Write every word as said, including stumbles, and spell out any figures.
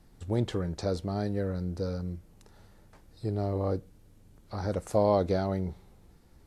It was winter in Tasmania, and um, you know, I I had a fire going